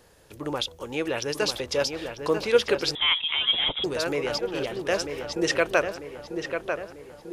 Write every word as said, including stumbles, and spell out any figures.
brumas o nieblas de estas fechas, con cielos que presentan nubes medias y altas, sin descartar, sin descartar